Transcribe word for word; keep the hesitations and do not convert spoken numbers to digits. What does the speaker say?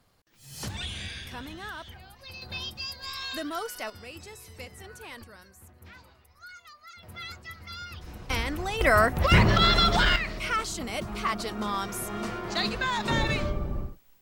Coming up, the most outrageous fits and tantrums. And later, work, mama, work! Passionate pageant moms. Shake it back, baby!